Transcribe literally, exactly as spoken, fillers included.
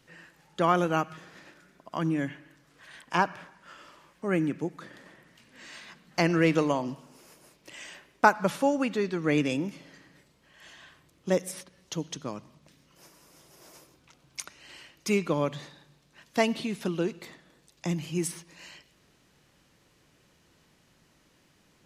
dial it up on your app or in your book and read along. But before we do the reading, let's talk to God. Dear God, thank you for Luke and his